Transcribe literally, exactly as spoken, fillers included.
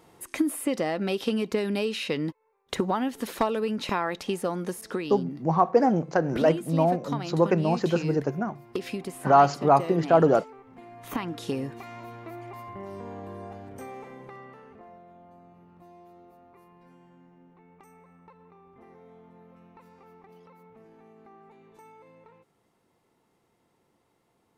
Consider making a donation to one of the following charities on the screen. तो वहाँ पे ना like नौ सुबह के नौ से दस बजे तक ना राफ्टिंग स्टार्ट हो जाती है. Thank you.